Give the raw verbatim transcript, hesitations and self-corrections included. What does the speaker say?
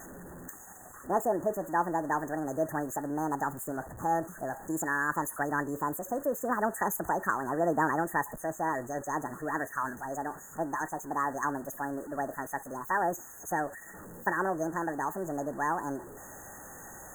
Next game, Patriots, Dolphins. I had the Dolphins winning, and they did twenty to seven. Man, that Dolphins team looked prepared. They looked decent on offense, great on defense. This Patriots team, I don't trust the play calling. I really don't. I don't trust Patricia or Joe Judge and whoever's calling the plays. I don't. I think Belichick's a bit out of the element just playing the, the way the current structure of the N F L is. So, phenomenal game plan by the Dolphins, and they did well. And